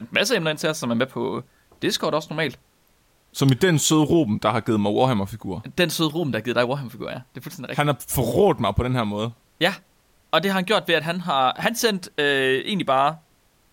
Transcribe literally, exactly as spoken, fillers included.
en masse emner ind til os, som er med på Discord også normalt. Som i den søde Ruben, der har givet mig Warhammer-figurer. Den søde Ruben, der har givet dig Warhammer-figurer, ja. Det er fuldstændig rigtigt. Han har forrådt mig på den her måde. Ja, og det har han gjort ved, at han har... Han sendt øh, egentlig bare